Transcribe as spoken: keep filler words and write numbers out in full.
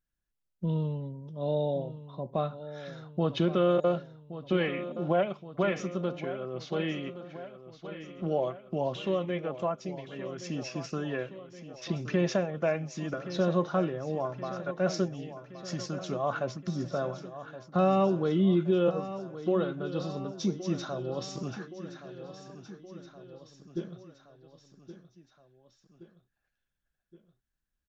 嗯，哦，好吧，我觉得对，我也我也是这么觉得的，所以我我说的那个抓精灵的游戏其实也挺偏向于单机的，虽然说它联网吧，但是你其实主要还是自己在玩。它唯一一个多人的就是什么竞技场模式。对